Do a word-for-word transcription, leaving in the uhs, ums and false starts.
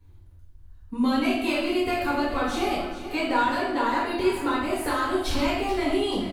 મને કેવી રીતે ખબર પડશે કે દાડમ ડાયાબિટીસ માટે સારું છે કે નહીં?